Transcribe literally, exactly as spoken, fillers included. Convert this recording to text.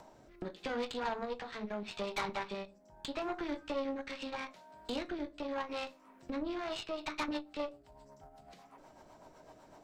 無期懲役は重いと反論していたんだぜ。気でも狂っているのかしら。いや狂ってるわね。何を愛していたためって。